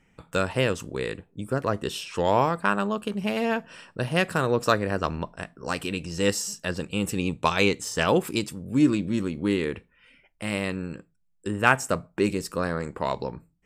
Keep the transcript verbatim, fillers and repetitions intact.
The hair's weird. You got like this straw kind of looking hair. The hair kind of looks like it has a like it exists as an entity by itself. It's really really weird, and that's the biggest glaring problem.